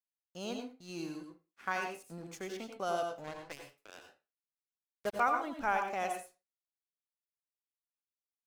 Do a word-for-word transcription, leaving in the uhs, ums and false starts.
N U Heights Nutrition Club on Facebook. The following podcast